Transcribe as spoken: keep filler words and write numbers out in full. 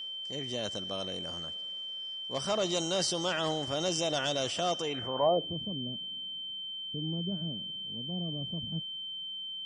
كيف جاءت البغلة إلى هناك؟ وخرج الناس معه فنزل على شاطئ الفرات فصلى ثم دعا وضرب صفحة